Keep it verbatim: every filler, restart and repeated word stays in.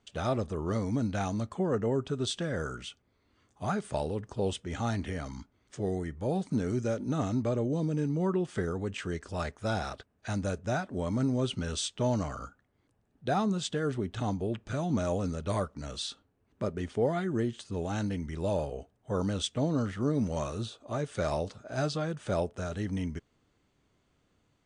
out of the room and down the corridor to the stairs. I followed close behind him, for we both knew that none but a woman in mortal fear would shriek like that, and that that woman was Miss Stoner. Down the stairs we tumbled pell-mell in the darkness. But before I reached the landing below, where Miss Stoner's room was, I felt as I had felt that evening before.